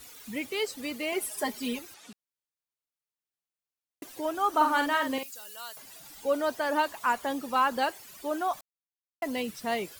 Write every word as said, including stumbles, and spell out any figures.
British विदेश सचिव कोनो बहाना नहीं चलत, कोनो तरहक आतंकवादक कोनो नहीं छैक।